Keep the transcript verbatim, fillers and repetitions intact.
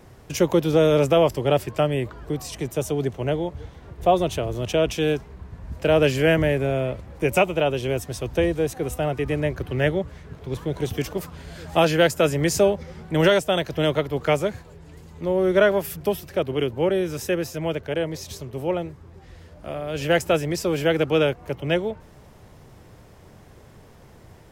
Човек, който раздава автографи там и които всички деца са луди по него, това означава. Означава, че трябва да живеем и да... Децата трябва да живеят с мисълта и да искат да станат един ден като него, като господин Христо Стоичков. Аз живях с тази мисъл. Не можах да стана като него, както казах, но играх в доста така добри отбори. За себе си, за моята кариера, мисля, че съм доволен. Живях с тази мисъл, живях да бъда като него.